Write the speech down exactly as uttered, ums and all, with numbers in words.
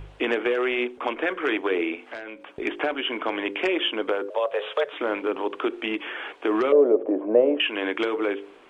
in a very contemporary way and establishing communication about what is Switzerland and what could be the role of this nation in a globalized